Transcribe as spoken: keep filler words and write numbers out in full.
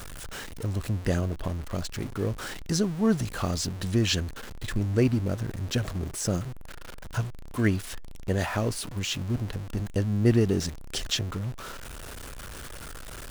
and looking down upon the prostrate girl, is a worthy cause of division between lady mother and gentleman's son, of grief in a house where she wouldn't have been admitted as a kitchen girl,